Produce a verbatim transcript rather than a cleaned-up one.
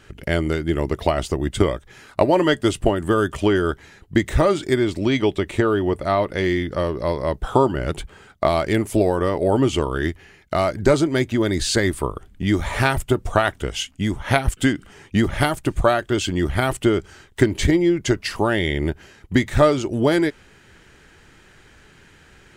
and the, you know, the class that we took. I want to make this point very clear. Because it is legal to carry without a, a, a permit uh, in Florida or Missouri, uh, doesn't make you any safer. You have to practice. You have to, you have to practice, and you have to continue to train, because when it